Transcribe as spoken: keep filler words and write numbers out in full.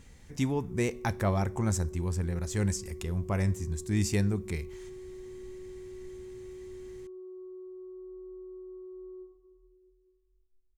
objetivo de acabar con las antiguas celebraciones. Y aquí hago un paréntesis, no estoy diciendo que